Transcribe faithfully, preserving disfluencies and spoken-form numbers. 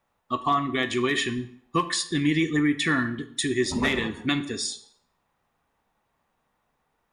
Upon graduation, Hooks immediately returned to his native Memphis.